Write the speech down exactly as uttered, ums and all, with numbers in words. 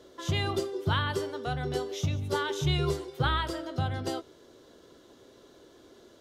Shoe flies in the buttermilk, shoe fly, shoe flies in the buttermilk.